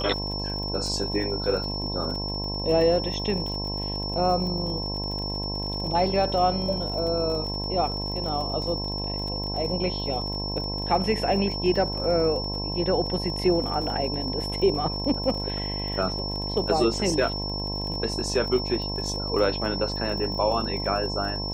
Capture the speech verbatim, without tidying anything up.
Das ist ja denen relativ egal. Ja, ja, das stimmt. Ähm, weil ja dann, äh, ja, genau, also eigentlich, ja, kann sich's eigentlich jeder, äh, jeder Opposition aneignen, das Thema. Ja. So, also es ist ja, es ist ja wirklich, ist, oder ich meine, das kann ja den Bauern egal sein,